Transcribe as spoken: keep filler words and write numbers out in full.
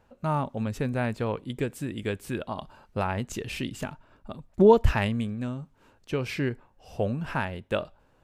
那我们现在就一个字一个字啊来解释一下。呃，郭台铭呢，就是鸿海的